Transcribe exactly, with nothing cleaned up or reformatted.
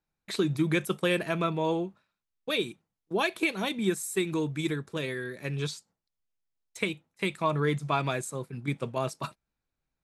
actually do get to play an M M O, wait, why can't I be a single beater player and just take take on raids by myself and beat the boss by